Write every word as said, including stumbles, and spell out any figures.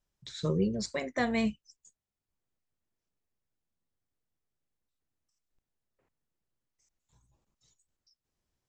tus sobrinos, cuéntame.